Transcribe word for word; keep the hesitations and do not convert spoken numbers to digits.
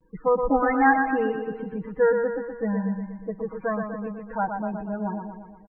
Before pouring out tea, it should be stirred with a spoon, that the strength of each cup may be alike.